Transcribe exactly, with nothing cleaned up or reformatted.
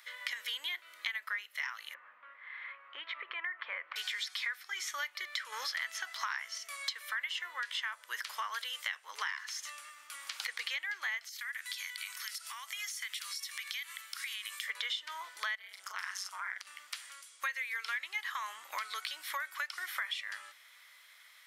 convenient, and a great value. Each beginner kit features carefully selected tools and supplies to furnish your workshop with quality that will last. The beginner-led startup kit includes all the essentials to begin creating traditional leaded glass art. Whether you're learning at home or looking for a quick refresher,